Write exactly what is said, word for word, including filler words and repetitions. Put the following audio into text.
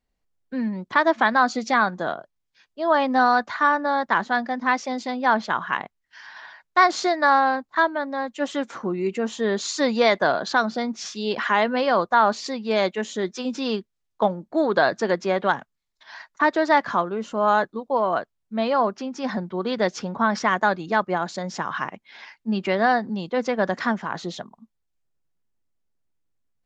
嗯，他的烦恼是这样的，因为呢，他呢打算跟他先生要小孩，但是呢，他们呢就是处于就是事业的上升期，还没有到事业就是经济巩固的这个阶段。他就在考虑说，如果没有经济很独立的情况下，到底要不要生小孩？你觉得你对这个的看法是什么？